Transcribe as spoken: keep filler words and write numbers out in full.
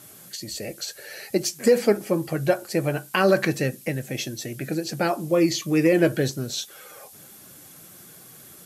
sixty-six. It's different from productive and allocative inefficiency because it's about waste within a business